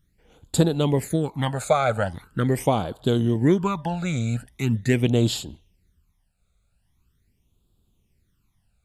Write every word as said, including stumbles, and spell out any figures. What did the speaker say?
Tenet number four, number five, rather. Number five, the Yoruba believe in divination.